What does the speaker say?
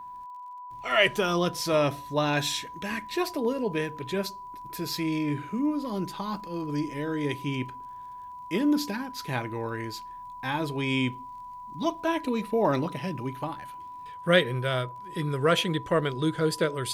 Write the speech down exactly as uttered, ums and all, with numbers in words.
All right, uh, let's uh, flash back just a little bit, but just to see who's on top of the area heap in the stats categories as we look back to week four and look ahead to week five. Right, and uh, in the rushing department, Luke Hostetler